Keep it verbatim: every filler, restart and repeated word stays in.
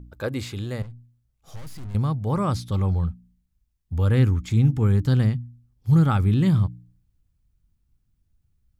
म्हाका दिशिल्लें हो सिनेमा बरो आसतलो म्हूण. बरे रुचीन पळयतलें म्हूण राविल्लें हांव.